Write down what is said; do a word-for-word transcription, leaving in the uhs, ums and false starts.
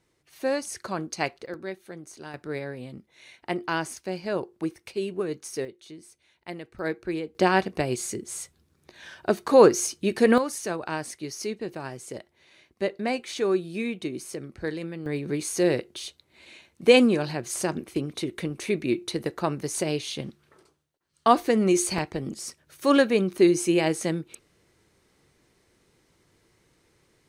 First, contact a reference librarian and ask for help with keyword searches and appropriate databases. Of course, you can also ask your supervisor, but make sure you do some preliminary research. Then you'll have something to contribute to the conversation. Often this happens. Full of enthusiasm,